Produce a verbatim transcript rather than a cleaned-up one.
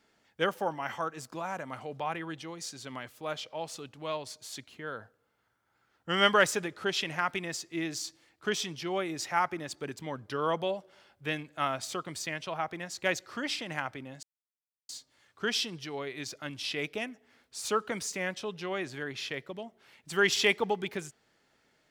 Therefore, my heart is glad and my whole body rejoices, and my flesh also dwells secure. Remember, I said that Christian happiness is, Christian joy is happiness, but it's more durable than uh, circumstantial happiness. Guys, Christian happiness, Christian joy is unshaken. Circumstantial joy is very shakeable. It's very shakeable because